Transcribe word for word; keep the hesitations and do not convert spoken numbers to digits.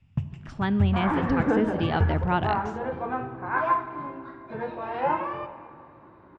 cleanliness and toxicity of their products.